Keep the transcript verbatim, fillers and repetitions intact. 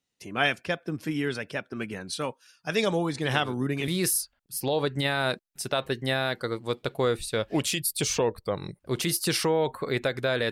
team. I have kept them for years. I kept them again. So I think I'm always going to have a rooting interest. Слово дня, цитата дня, как вот такое все. Учить стишок там. Учить стишок и так далее.